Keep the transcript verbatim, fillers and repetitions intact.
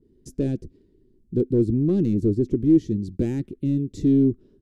that th those monies, those distributions back into